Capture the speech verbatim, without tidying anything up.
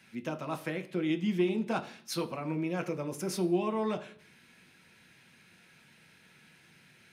invitata alla Factory e diventa, soprannominata dallo stesso Warhol,